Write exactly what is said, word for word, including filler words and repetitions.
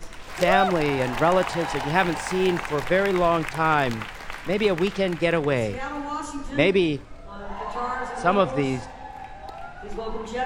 family and relatives that you haven't seen for a very long time. Maybe a weekend getaway. Maybe some of these